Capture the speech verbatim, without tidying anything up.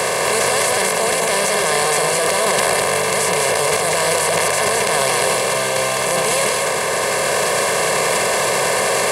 With less than forty thousand miles on the odometer, this vehicle provides excellent value.